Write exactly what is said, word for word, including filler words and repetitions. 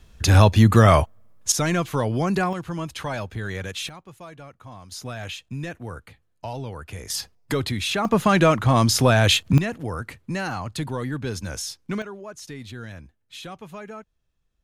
to help you grow. Sign up for a one dollar per month trial period at shopify.com slash network, all lowercase. Go to shopify.com slash network now to grow your business, no matter what stage you're in. Shopify dot com